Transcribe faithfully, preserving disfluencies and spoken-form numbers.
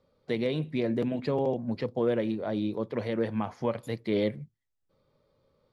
The Game pierde mucho, mucho poder. Hay, hay otros héroes más fuertes que él